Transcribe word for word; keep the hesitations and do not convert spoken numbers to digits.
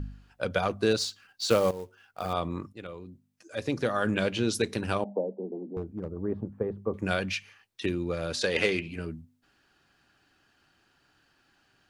about this. So, um, you know, I think there are nudges that can help. Right? There's, you know, the recent Facebook nudge to uh, say, hey, you know,